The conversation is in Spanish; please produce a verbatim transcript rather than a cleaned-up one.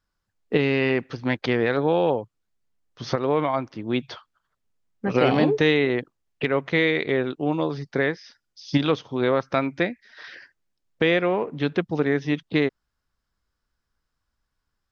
Eh, pues me quedé algo, pues algo antiguito. Ok. Realmente creo que el uno, dos y tres sí los jugué bastante, pero yo te podría decir que